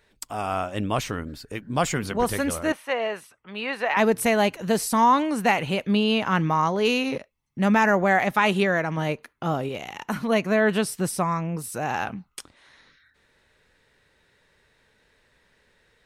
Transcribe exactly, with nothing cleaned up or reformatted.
Uh, and mushrooms, it, mushrooms in well, particular. Well, since this is music, I would say like the songs that hit me on Molly, no matter where, if I hear it, I'm like, oh yeah. Like they're just the songs. Uh...